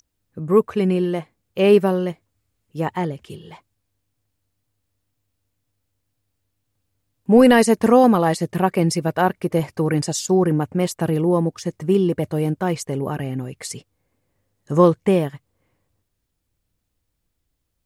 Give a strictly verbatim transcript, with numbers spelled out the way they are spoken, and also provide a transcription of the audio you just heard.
Brooklynille, Eivalle ja Alekille. Muinaiset roomalaiset rakensivat arkkitehtuurinsa suurimmat mestariluomukset villipetojen taisteluareenoiksi. Voltaire,